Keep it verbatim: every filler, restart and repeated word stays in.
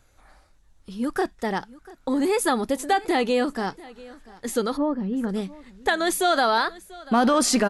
よかったらお姉さんも手伝ってあげようか。その方がいいわね。楽しそうだわ。魔導士が